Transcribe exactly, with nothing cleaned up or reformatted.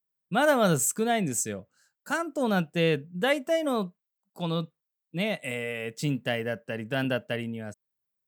まだまだ少ないんですよ。関東なんて大体のこのね、えー賃貸だったり、段だったりには